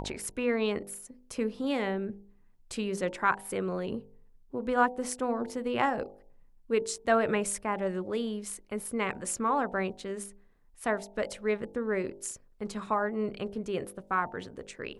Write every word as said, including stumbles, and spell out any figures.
experience to him, to use a trite simile, will be like the storm to the oak, which, though it may scatter the leaves and snap the smaller branches, serves but to rivet the roots and to harden and condense the fibers of the tree.